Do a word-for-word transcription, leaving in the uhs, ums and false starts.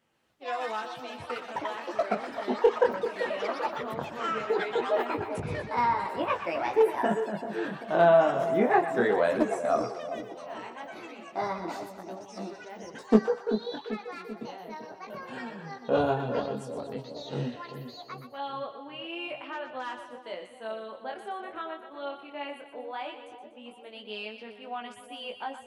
You know, watch me sit in the black room and Uh, you had three weddings, so. uh, you had three weddings, so. Uh, that's funny. Well, we had a blast with this, so let us know in the comments below if you guys liked these mini games or if you want to see us